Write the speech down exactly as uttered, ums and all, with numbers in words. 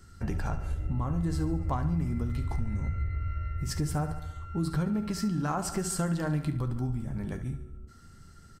दिखा, मानो जैसे वो पानी नहीं बल्कि खून हो। इसके साथ उस घर में किसी लाश के सड़ जाने की बदबू भी आने लगी।